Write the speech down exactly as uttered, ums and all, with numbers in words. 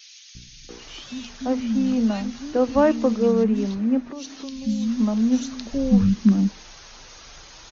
Афина, давай поговорим, мне просто нужно, мне скучно.